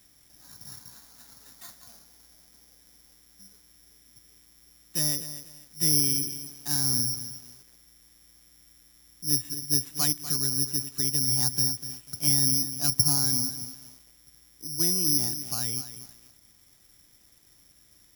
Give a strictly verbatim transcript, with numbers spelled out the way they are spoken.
that they, um, this, this fight for religious freedom happened, and upon winning that fight,